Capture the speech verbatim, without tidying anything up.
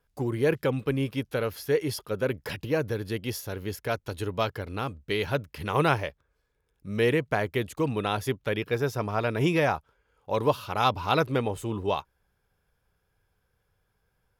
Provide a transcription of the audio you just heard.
Courier company کی طرف سے اس قدر گھٹیا درجے کی سروس کا تجربہ کرنا بے حد گھناؤنا ہے۔ میرے پیکیج کو مناسب طریقے سے سنبھالا نہیں گیا اور وہ خراب حالت میں موصول ہوا!